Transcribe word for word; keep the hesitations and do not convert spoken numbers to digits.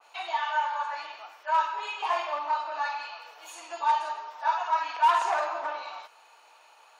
र प्रिति high हुनको लागि Sindhupalchok doctor भागी काशीहरूको पनि